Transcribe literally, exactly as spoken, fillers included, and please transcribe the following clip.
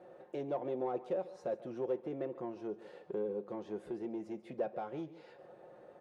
énormément à cœur. Ça a toujours été, même quand je, euh, quand je faisais mes études à Paris,